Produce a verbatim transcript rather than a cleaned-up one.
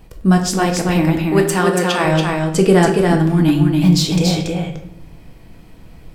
Much like, Much a, parent like a parent would tell would their tell child, child to get up, to get up in the morning, morning and she and did. She did.